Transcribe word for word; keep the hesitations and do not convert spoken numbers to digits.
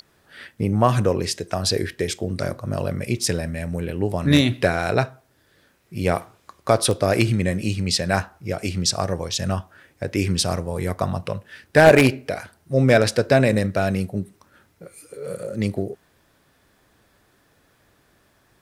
niin mahdollistetaan se yhteiskunta, joka me olemme itsellemme ja muille luvanneet niin. täällä. Ja katsotaan ihminen ihmisenä ja ihmisarvoisena, ja että ihmisarvo on jakamaton. Tämä riittää. Mun mielestä tän enempää niin kuin, niin kuin